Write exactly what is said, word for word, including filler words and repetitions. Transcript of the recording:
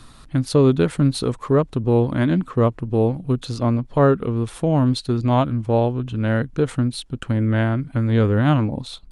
And so the difference of corruptible and incorruptible, which is on the part of the forms, does not involve a generic difference between man and the other animals.